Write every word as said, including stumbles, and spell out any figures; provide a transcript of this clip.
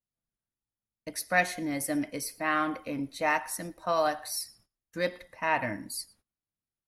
Expressionism is found in Jackson Pollock's drip patterns.